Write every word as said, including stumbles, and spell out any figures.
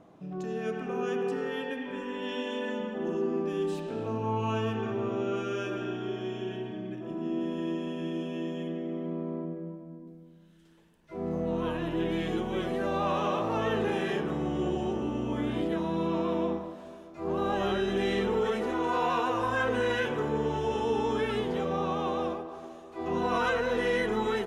Der bleibt in mir und ich bleibe in ihm. Halleluja, Halleluja, Halleluja, Halleluja, Halleluja.